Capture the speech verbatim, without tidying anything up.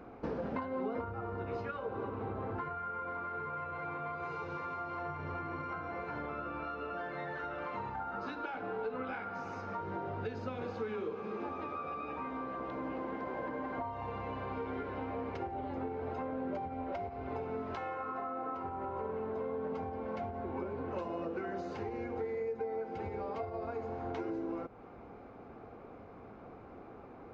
Welcome to the show! Sit back and relax. This song is for you.